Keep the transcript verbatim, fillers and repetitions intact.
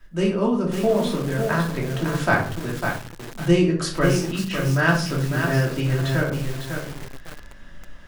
They owe the force of their acting to the fact that they express each a mass of humanity in turn.